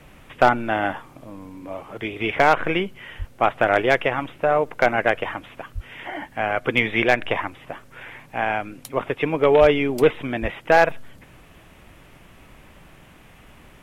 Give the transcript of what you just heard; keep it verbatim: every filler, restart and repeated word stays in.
ستان ریخه اخلي، په استرالیا کې هم شته او په کاناډا کې هم شته، په نیوزیلند کې هم شته. وخت چې موږ وایو ویسټمنسټر